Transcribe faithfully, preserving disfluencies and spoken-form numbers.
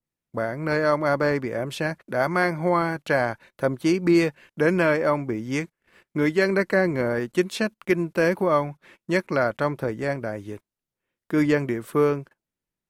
Bản nơi ông Abe bị ám sát đã mang hoa, trà, thậm chí bia đến nơi ông bị giết. Người dân đã ca ngợi chính sách kinh tế của ông, nhất là trong thời gian đại dịch. Cư dân địa phương